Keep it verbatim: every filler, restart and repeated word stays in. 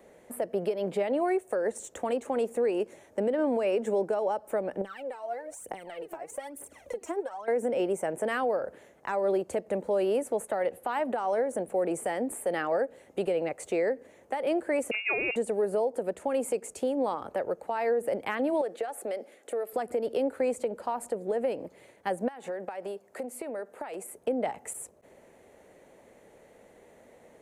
That beginning January first, twenty twenty-three, the minimum wage will go up from nine dollars and ninety-five cents to ten dollars and eighty cents an hour. Hourly tipped employees will start at five dollars and forty cents an hour beginning next year. That increase is a result of a twenty sixteen law that requires an annual adjustment to reflect any increase in cost of living, as measured by the Consumer Price Index.